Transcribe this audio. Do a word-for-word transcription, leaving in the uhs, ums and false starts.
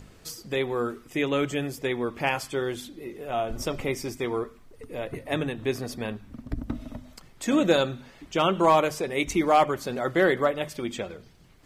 They were theologians, they were pastors, uh, in some cases they were uh, eminent businessmen. Two of them, John Broadus and A T Robertson, are buried right next to each other.